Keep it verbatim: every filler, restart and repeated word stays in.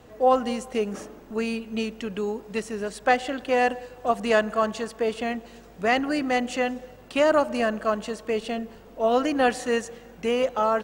All these things we need to do. This is a special care of the unconscious patient. When we mention care of the unconscious patient, all the nurses, they are